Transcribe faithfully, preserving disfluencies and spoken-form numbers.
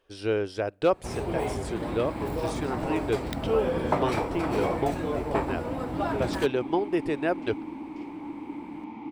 j'adopte cette attitude-là. Je suis en train de tourmenter le monde des ténèbres. Parce que le monde des ténèbres ne